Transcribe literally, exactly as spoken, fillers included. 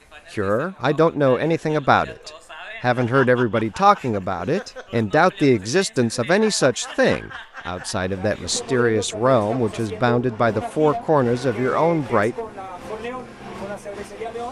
Cure? I don't know anything about it. Haven't heard everybody talking about it, and doubt the existence of any such thing outside of that mysterious realm which is bounded by the four corners of your own bright